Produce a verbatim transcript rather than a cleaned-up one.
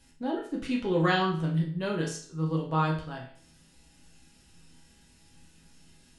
None of the people around them had noticed the little byplay.